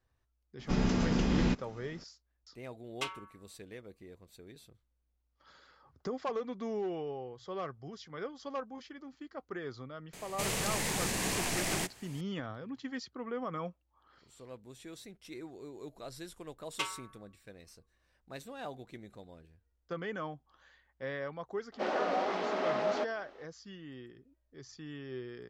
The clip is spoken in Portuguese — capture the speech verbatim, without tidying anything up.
Deixa eu ver mais livre, talvez. Tem algum outro que você lembra que aconteceu isso? Estão falando do Solar Boost, mas o Solar Boost ele não fica preso, né? Me falaram que ah, o Solar Boost é muito fininha. Eu não tive esse problema, não. O Solar Boost eu senti, eu, eu, eu, às vezes quando eu calço eu sinto uma diferença. Mas não é algo que me incomode. Também não. É uma coisa que me incomoda no Solar Boost é esse, esse,